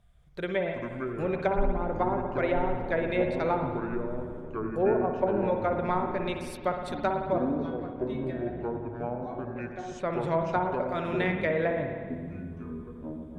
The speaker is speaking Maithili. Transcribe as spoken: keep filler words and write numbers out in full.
मे हुनका मारबाक प्रयास कयने छलाह। ओ अपन मोकदमाक निष्पक्षता पर समझौताक अनुनय कयलनि।